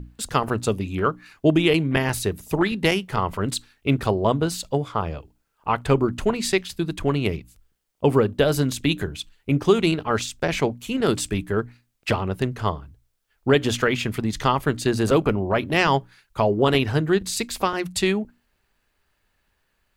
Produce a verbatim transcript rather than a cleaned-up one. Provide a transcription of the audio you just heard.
This conference of the year will be a massive three-day conference in Columbus, Ohio, October twenty-sixth through the twenty-eighth. Over a dozen speakers, including our special keynote speaker, Jonathan Cahn. Registration for these conferences is open right now. Call one eight hundred, six five two,